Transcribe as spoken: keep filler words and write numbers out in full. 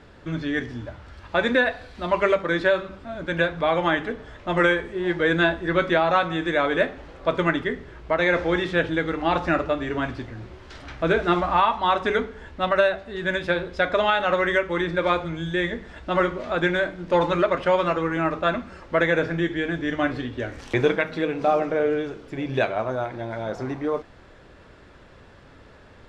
ഒന്നും സ്വീകരിച്ചില്ല. അതിൻ്റെ നമുക്കുള്ള പ്രതിഷേധത്തിൻ്റെ ഭാഗമായിട്ട് നമ്മൾ ഈ വരുന്ന ഇരുപത്തി ആറാം തീയതി രാവിലെ പത്ത് മണിക്ക് വടകര പോലീസ് സ്റ്റേഷനിലേക്ക് ഒരു മാർച്ച് നടത്താൻ തീരുമാനിച്ചിട്ടുണ്ട്. അത് നമ്മ ആ മാർച്ചിലും നമ്മുടെ ഇതിന് ശക്തമായ നടപടികൾ പോലീസിൻ്റെ ഭാഗത്തു നിന്നില്ലെങ്കിൽ നമ്മൾ അതിന് തുറന്നുള്ള പ്രക്ഷോഭ നടപടികൾ നടത്താനും Vadakara S N D P ഒന് തീരുമാനിച്ചിരിക്കുകയാണ്. എതിർ കക്ഷികൾ ഉണ്ടാവേണ്ട ഒരു സ്ഥിതിയില്ല. കാരണം S N D P O